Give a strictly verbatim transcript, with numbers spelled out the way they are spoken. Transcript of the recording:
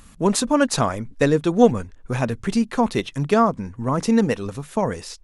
Once upon a time, there lived a woman who had a pretty cottage and garden right in the middle of a forest.